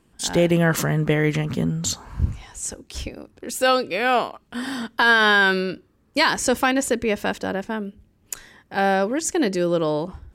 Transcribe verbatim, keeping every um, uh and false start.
She's dating uh, our friend Barry Jenkins. Yeah, so cute. They're so cute. Um, yeah, so find us at B F F dot F M. Uh, we're just going to do a little